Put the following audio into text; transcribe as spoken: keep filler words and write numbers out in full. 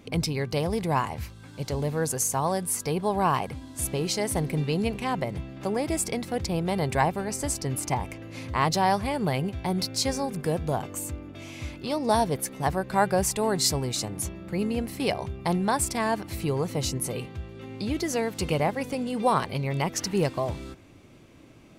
into your daily drive. It delivers a solid, stable ride, spacious and convenient cabin, the latest infotainment and driver assistance tech, agile handling, and chiseled good looks. You'll love its clever cargo storage solutions, premium feel, and must-have fuel efficiency. You deserve to get everything you want in your next vehicle.